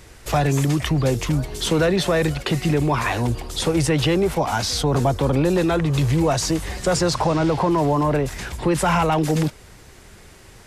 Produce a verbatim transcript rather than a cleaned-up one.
firing level two by two. So that is why we mo high. So it's a journey for us. So but or le na le viewers tsa se se khona le khono bona re go etsa halang go